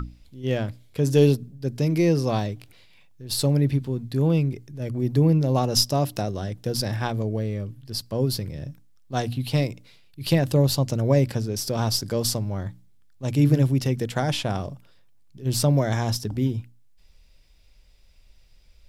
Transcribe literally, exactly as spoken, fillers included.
Yeah, because there's the thing is like there's so many people doing like we're doing a lot of stuff that like doesn't have a way of disposing it. Like you can't you can't throw something away because it still has to go somewhere. Like even if we take the trash out, there's somewhere it has to be.